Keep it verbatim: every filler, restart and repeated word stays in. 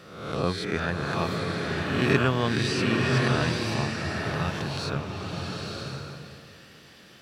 Of behind the coffin, you can no longer see the sky after the sun.